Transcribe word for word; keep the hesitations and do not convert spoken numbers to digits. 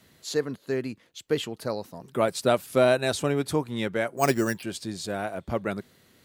seven thirty special telethon. Great stuff. Uh, now, Swanee, we're talking about one of your interests is uh, a pub around the